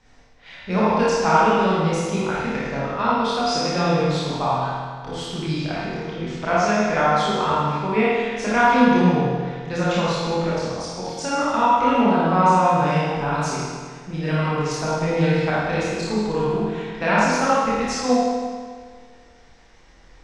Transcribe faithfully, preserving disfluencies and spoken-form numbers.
Jo, het stálibylný městským architektem a Gustav se vydal jako stopák. Po studiích architektury v Praze, Grácu a Mnichově se vrátil domů, kde začal spolupracovat s otcem a plynule navázal na jeho práci. Biedermanovy stavby měly charakteristickou podobu, která se stala typickou